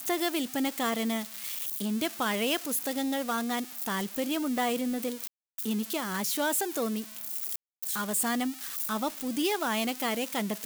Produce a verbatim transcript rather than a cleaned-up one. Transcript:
പുസ്തക വിൽപ്പനക്കാരന് എൻ്റെ പഴയ പുസ്തകങ്ങൾ വാങ്ങാൻ താൽപ്പര്യമുണ്ടായിരുന്നതിൽ എനിക്ക് ആശ്വാസം തോന്നി. അവസാനം അവ പുതിയ വായനക്കാരെ കണ്ടെത്തും.